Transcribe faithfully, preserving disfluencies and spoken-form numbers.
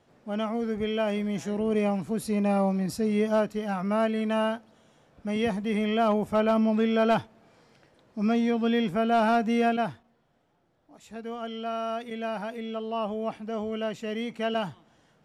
ونعوذ بالله من شرور أنفسنا ومن سيئات أعمالنا من يهده الله فلا مضل له ومن يضلل فلا هادي له وأشهد أن لا إله إلا الله وحده لا شريك له